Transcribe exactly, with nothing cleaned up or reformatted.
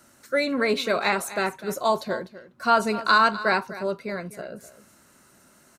screen ratio aspect was altered, causing odd graphical appearances.